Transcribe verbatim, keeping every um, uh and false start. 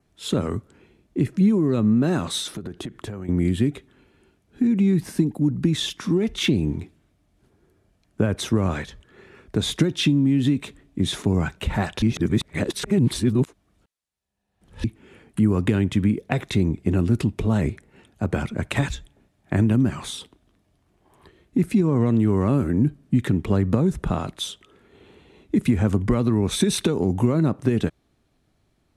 So, if you were a mouse for the tiptoeing music, who do you think would be stretching? That's right. The stretching music is for a cat. You are going to be acting in a little play about a cat and a mouse. If you are on your own, you can play both parts. If you have a brother or sister or grown-up there to